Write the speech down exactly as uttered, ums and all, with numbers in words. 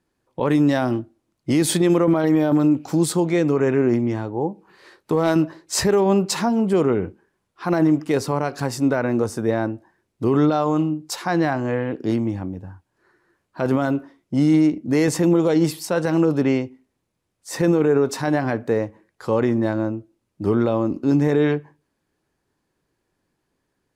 어린 양 예수님으로 말미암은 구속의 노래를 의미하고 또한 새로운 창조를 하나님께서 허락하신다는 것에 대한 놀라운 찬양을 의미합니다. 하지만 이 네 생물과 이십사 장로들이 새 노래로 찬양할 때 그 어린 양은 놀라운 은혜를